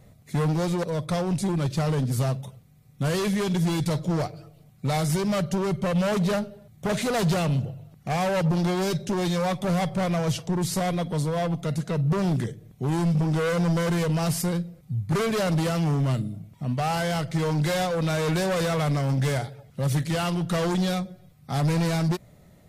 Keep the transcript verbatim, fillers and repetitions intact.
kiongozi wa kaunti una challenge zako, na hivyo ndivyo itakuwa. Lazima tuwe pamoja kwa kila jambo. Hawa wabunge wetu wenye wako hapa na washukuru sana, kwa sababu katika bunge, huyu mbunge wenu Mary Emase, brilliant young woman, ambaye akiongea unaelewa yala anaongea. Rafiki yangu Kaunya ameniambia